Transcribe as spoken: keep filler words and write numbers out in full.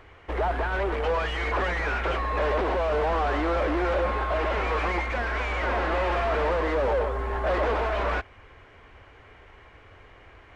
Got Donnie. Boy, you crazy. Hey, two forty-one, you, you, hey, two forty-one, radio. Hey, two forty-one.